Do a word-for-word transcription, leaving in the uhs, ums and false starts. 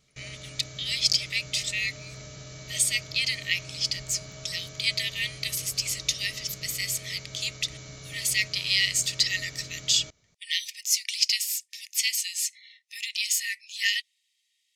Und euch direkt fragen, was sagt ihr denn eigentlich dazu? Glaubt ihr daran, dass es diese Teufelsbesessenheit gibt? Oder sagt ihr eher, ist totaler Quatsch? Und auch bezüglich des Prozesses, würdet ihr sagen, ja,